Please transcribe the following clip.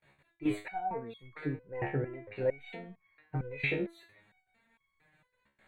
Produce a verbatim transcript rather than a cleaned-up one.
These powers include matter manipulation, omniscience,